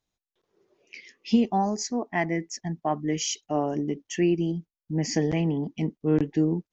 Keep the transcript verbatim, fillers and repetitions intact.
He also edits and publishes a literary miscellany in Urdu.